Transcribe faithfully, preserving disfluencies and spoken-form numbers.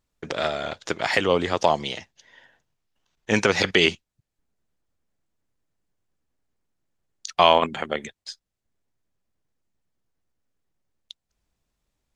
بتبقى بتبقى حلوه وليها طعم يعني. انت بتحب ايه؟ اه انا بحبها جدا.